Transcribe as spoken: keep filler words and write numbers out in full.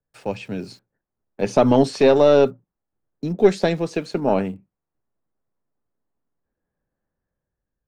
Forte mesmo. Essa mão, se ela encostar em você, você morre.